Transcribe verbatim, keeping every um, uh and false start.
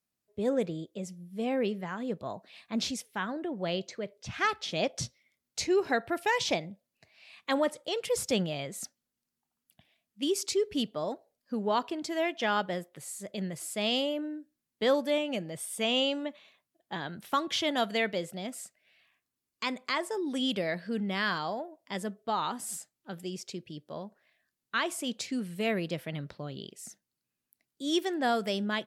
ability is very valuable, and she's found a way to attach it to her profession. And what's interesting is these two people who walk into their job as the, in the same building, in the same um, function of their business, and as a leader who now, as a boss of these two people, I see two very different employees. Even though they might